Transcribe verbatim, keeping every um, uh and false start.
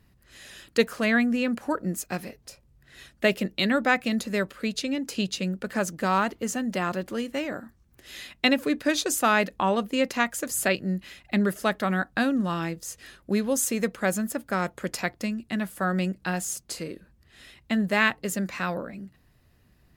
declaring the importance of it. They can enter back into their preaching and teaching because God is undoubtedly there. And if we push aside all of the attacks of Satan and reflect on our own lives, we will see the presence of God protecting and affirming us too. And that is empowering.